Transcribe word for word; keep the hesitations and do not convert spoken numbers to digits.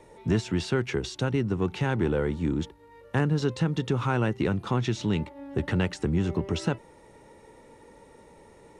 This researcher studied the vocabulary used and has attempted to highlight the unconscious link that connects the musical perception